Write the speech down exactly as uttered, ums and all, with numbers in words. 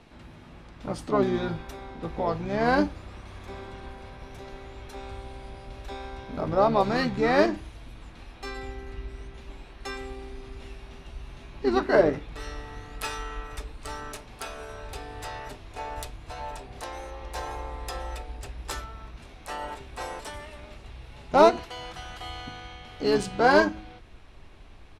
Nastroje dokładnie. Dobra, mamy G. Jest ok. Tak? Jest B.